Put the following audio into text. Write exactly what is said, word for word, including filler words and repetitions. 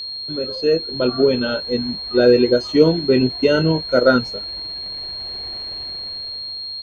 Merced Balbuena en la Delegación Venustiano Carranza.